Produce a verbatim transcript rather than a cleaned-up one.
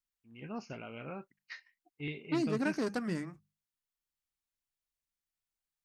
miedosa, la verdad. Eh, Sí, yo creo que yo entonces, también.